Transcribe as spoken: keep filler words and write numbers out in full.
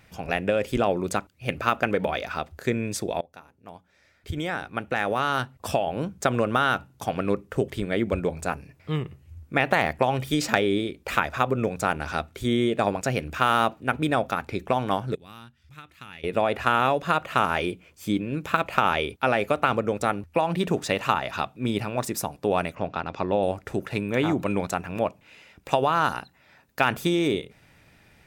ของแลนเดอร์ที่เรารู้จักเห็นภาพกันบ่อยๆอ่ะครับขึ้นสู่อวกาศเนาะทีเนี้ยมันแปลว่าของจำนวนมากของมนุษย์ถูกทิ้งไว้อยู่บนดวงจันทร์แม้แต่กล้องที่ใช้ถ่ายภาพบนดวงจันทร์นะครับที่เรามักจะเห็นภาพนักบินอวกาศถือกล้องเนาะหรือว่าภาพถ่ายรอยเท้าภาพถ่ายหินภาพถ่ายอะไรก็ตามบนดวงจันทร์กล้องที่ถูกใช้ถ่ายครับมีทั้งหมดสิบสองตัวในโครงการอพอลโลถูกทิ้งไว้อยู่บนดวงจันทร์ทั้งหมดเพราะว่าการที่